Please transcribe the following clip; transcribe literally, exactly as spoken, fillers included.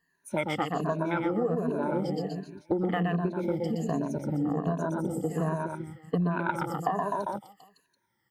Zeit für mehr Ruhe vielleicht, um dann wirklich kreativ sein zu können. Oder sonst ist es ja immer, also oft